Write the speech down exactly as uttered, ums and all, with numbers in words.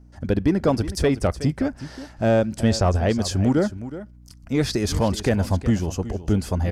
En bij de binnenkant heb je twee tactieken. Uh, tenminste had hij met zijn moeder. Eerste is gewoon scannen van puzzels op, op punt van